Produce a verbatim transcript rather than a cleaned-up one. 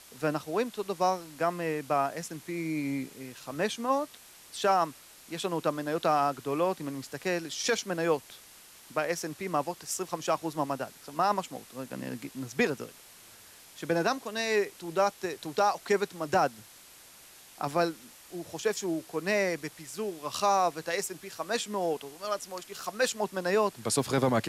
ואנחנו רואים אותו דבר גם ב-אס אנד פי חמש מאות, שם יש לנו את המניות הגדולות, אם אני מסתכל, שש מניות ב-אס אנד פי מהוות עשרים וחמישה אחוז מהמדד. עכשיו, מה המשמעות? רגע, נסביר את זה רגע. שבן אדם קונה תעודת, תעודה עוקבת מדד, אבל הוא חושב שהוא קונה בפיזור רחב את ה-אס אנד פי חמש מאות, הוא אומר לעצמו, יש לי חמש מאות מניות. בסוף רבע מה...